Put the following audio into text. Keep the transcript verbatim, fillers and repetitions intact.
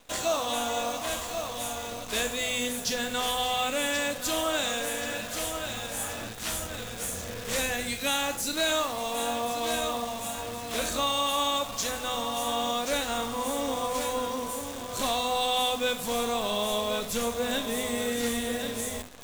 ببین کنار توه یه قطره بخواب کنار همون خواب فراتو ببین.